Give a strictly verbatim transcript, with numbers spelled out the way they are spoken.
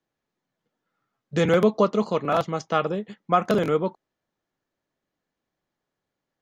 De nuevo cuatro jornadas más tarde, marca de nuevo